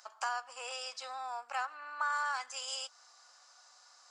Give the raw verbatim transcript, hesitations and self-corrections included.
तब भेजूं ब्रह्मा जी